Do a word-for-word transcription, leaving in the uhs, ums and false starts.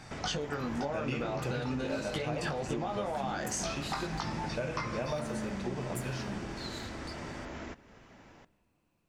children have learned about them, then this game tells them otherwise. Geschichte entscheidet mehrmals das Lektoren am Tisch.